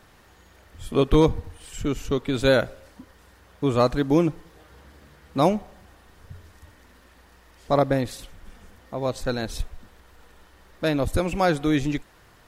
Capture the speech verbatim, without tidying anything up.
Doutor, se o senhor quiser usar a tribuna. Não? Parabéns a Vossa Excelência. Bem, nós temos mais dois indicados.